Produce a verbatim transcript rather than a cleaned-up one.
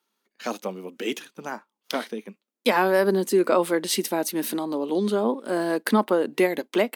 gaat het dan weer wat beter daarna? Vraagteken. Ja, we hebben het natuurlijk over de situatie met Fernando Alonso. Uh, knappe derde plek.